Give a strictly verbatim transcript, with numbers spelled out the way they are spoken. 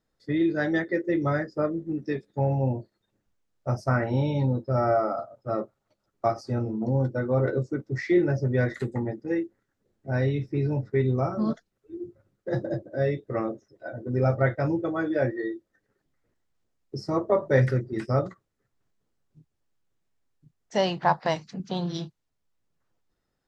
filhos, aí me aquietei mais, sabe? Não teve como tá saindo, tá, tá passeando muito. Agora eu fui pro Chile nessa viagem que eu comentei, aí fiz um filho lá, né? Aí pronto. De lá pra cá nunca mais viajei. Só pra perto aqui, sabe? Sei, pra perto, entendi.